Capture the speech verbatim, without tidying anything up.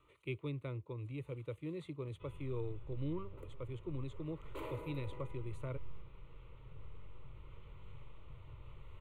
que cuentan con diez habitaciones y con espacio común o espacios comunes como cocina, espacio de estar